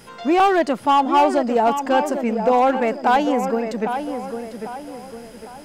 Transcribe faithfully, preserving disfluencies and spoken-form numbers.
We are at a farmhouse on the outskirts of Indore where Thai is going to be